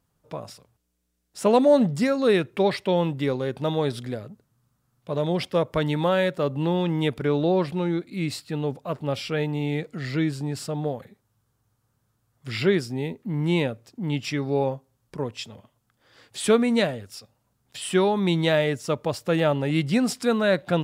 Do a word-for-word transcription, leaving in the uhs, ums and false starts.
запасов. Соломон делает то, что он делает, на мой взгляд, потому что понимает одну непреложную истину в отношении жизни самой. В жизни нет ничего прочного. Все меняется. Все меняется постоянно. Единственная константа